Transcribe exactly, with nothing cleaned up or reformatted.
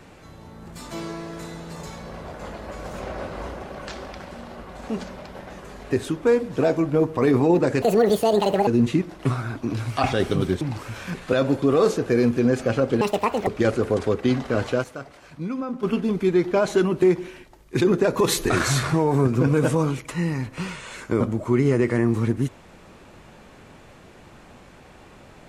Te super, dragul meu prevod, dacă te mulvisări în care te văd adâncit. Așa e că nu te super. Prea bucuros să te reîntâlnesc așa pe o piață forfotin ca aceasta. Nu m-am putut împiedica să nu te, să nu te acostezi. Oh, domnule Voltaire, bucuria de care am vorbit